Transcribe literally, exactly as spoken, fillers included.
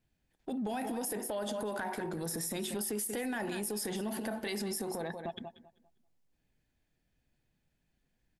O bom é que você pode colocar aquilo que você sente, você externaliza, ou seja, não fica preso em seu coração.